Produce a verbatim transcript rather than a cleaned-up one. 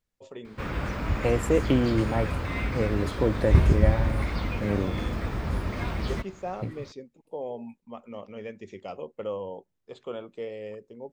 Ese y Mike, el escolta, el que era el... Yo quizá me siento como, no, no identificado, pero es con el que tengo